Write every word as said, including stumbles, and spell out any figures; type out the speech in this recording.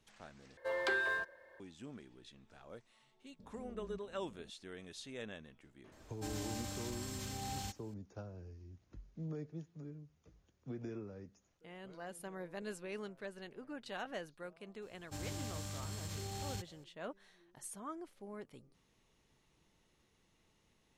Prime Minister Koizumi was in power, he crooned a little Elvis during a C N N interview. Hold me close, hold me tight, make me slip with the light. And last summer, Venezuelan President Hugo Chavez broke into an original song on his television show, a song for the